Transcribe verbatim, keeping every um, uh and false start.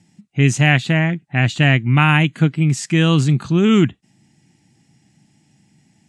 His hashtag, hashtag my cooking skills include